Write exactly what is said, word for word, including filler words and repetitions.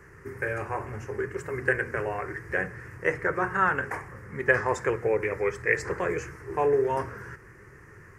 ja hahmon sovitusta, miten ne pelaa yhteen. Ehkä vähän, miten Haskell-koodia voisi testata, jos haluaa.